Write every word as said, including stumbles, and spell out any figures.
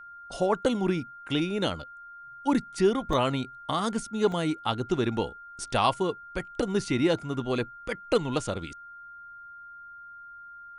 Hotel മുറി ക്ലീനാണ്, ഒരു ചെറുപ്രാണി ആകസ്മികമായി അകത്ത് വരുമ്പോ സ്റ്റാഫ് പെട്ടെന്ന് ശരിയാക്കുന്നത് പോലെ പെട്ടെന്നുള്ള സർവീസ്.